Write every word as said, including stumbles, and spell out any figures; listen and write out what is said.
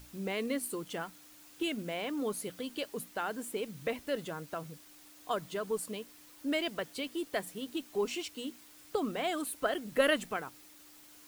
मैंने सोचा कि मैं मौसीकी के उस्ताद से बेहतर जानता हूँ, और जब उसने मेरे बच्चे की तस्हीह की कोशिश की तो मैं उस पर गरज पड़ा।